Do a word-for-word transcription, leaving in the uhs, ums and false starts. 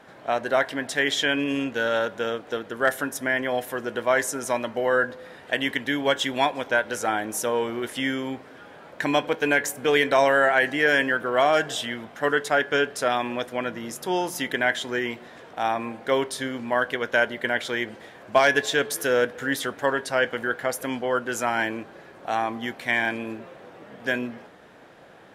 Uh, the documentation, the, the, the, the reference manual for the devices on the board, and you can do what you want with that design. So if you come up with the next billion dollar idea in your garage, you prototype it um, with one of these tools, you can actually um, go to market with that. You can actually buy the chips to produce your prototype of your custom board design. Um, you can then